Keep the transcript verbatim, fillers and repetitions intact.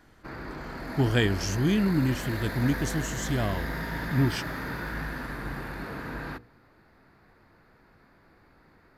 Correio Jesuíno, Ministro da Comunicação Social, nos